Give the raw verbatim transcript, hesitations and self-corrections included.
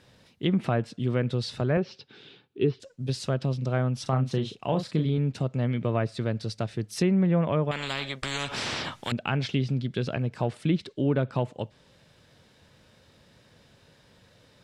ebenfalls Juventus verlässt, ist bis zweitausenddreiundzwanzig ausgeliehen. Tottenham überweist Juventus dafür zehn Millionen Euro an Leihgebühr und anschließend gibt es eine Kaufpflicht oder Kaufoption.